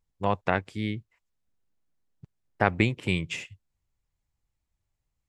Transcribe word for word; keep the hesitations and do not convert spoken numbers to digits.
notar que tá bem quente.